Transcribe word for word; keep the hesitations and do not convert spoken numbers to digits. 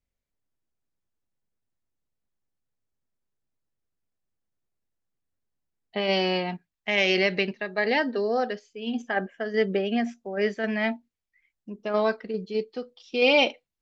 É, é, ele é bem trabalhador, assim, sabe fazer bem as coisas, né? Então, eu acredito que